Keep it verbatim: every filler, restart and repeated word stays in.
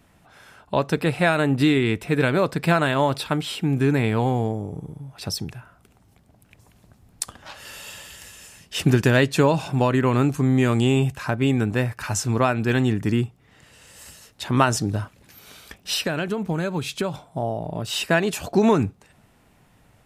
어떻게 해야 하는지 테디라면 어떻게 하나요? 참 힘드네요 하셨습니다. 힘들 때가 있죠. 머리로는 분명히 답이 있는데 가슴으로 안 되는 일들이 참 많습니다. 시간을 좀 보내보시죠. 어, 시간이 조금은